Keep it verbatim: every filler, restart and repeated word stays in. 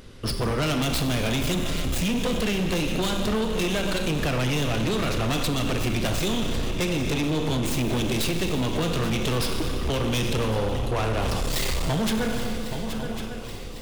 Por hora la máxima de Galicia, ciento treinta y cuatro en Carballé de Valdeorras, la máxima precipitación en el Trimo con cincuenta y siete coma cuatro litros por metro cuadrado. Vamos a ver, vamos a ver.